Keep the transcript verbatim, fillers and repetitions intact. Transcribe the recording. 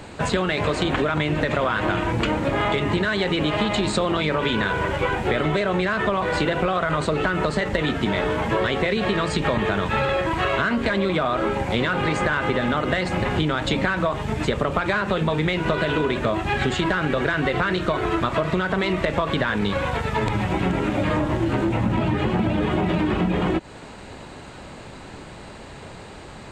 L'azione è così duramente provata. Centinaia di edifici sono in rovina. Per un vero miracolo si deplorano soltanto sette vittime, ma i feriti non si contano. Anche a New York e in altri stati del nord-est, fino a Chicago, si è propagato il movimento tellurico, suscitando grande panico, ma fortunatamente pochi danni.